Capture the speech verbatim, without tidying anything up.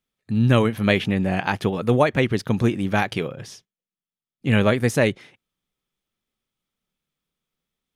no information in there at all. The white paper is completely vacuous. You know, like they say,